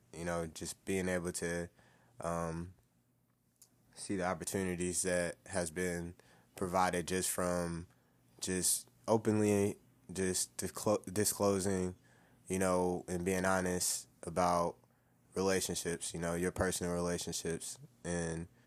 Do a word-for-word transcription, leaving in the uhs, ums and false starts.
you know, just being able to um, see the opportunities that has been provided just from just openly just disclosing, you know, and being honest about relationships, you know, your personal relationships, and